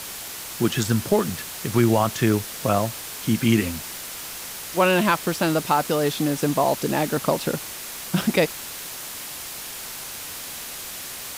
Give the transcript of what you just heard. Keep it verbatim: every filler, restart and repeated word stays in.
which is important if we want to, well, keep eating. One and a half percent of the population is involved in agriculture. Okay.